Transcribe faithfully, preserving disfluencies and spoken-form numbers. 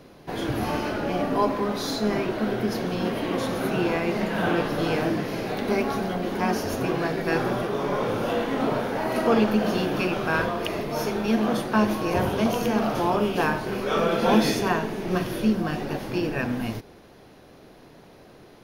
Ε, όπως οι πολιτισμοί, η φιλοσοφία, η τεχνολογία, τα κοινωνικά συστήματα, η πολιτική κλπ. Σε μια προσπάθεια μέσα από όλα όσα μαθήματα πήραμε